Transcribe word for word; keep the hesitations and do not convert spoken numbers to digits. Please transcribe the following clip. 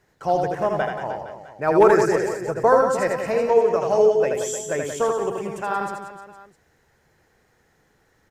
called the comeback call. Now what is this? The birds have came over the hole, they've, they've circled a few times.